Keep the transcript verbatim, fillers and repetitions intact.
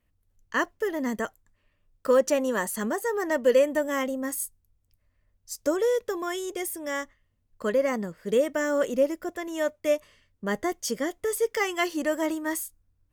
アップルなど、紅茶にはさまざまなブレンドがあります。ストレートもいいですが、これらのフレーバーを入れることによって、また違った世界が広がります。